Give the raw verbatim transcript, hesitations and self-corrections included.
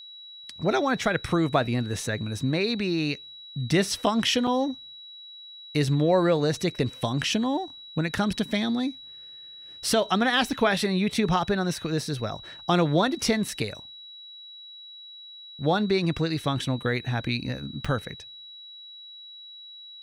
what I want to try to prove by the end of this segment is maybe dysfunctional is more realistic than functional when it comes to family. So I'm going to ask the question, and you two hop in on this, this as well. On a one to ten scale, one being completely functional, great, happy, uh, perfect.